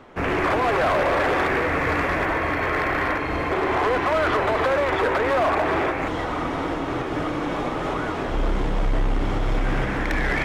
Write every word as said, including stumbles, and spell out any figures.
Понял. Не слышу, повторите, прием.